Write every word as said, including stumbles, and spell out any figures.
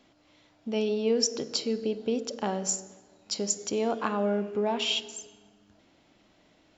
They used to beat us to steal our brushes.